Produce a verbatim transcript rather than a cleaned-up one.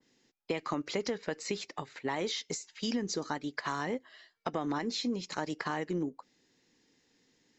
Der komplette Verzicht auf Fleisch ist vielen zu radikal, aber manchen nicht radikal genug.